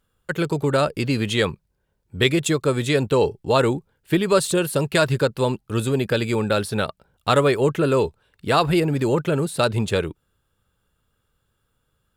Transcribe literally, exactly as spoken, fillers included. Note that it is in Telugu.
ట్లకు కూడా ఇది విజయం. బెగిచ్ యొక్క విజయంతో వారు ఫిలిబస్టర్ సంఖ్యాధికత్వం రుజువుని కలిగి ఉండాల్సిన అరవై ఓట్లలో యాభై ఎనిమిది ఓట్లను సాధించారు.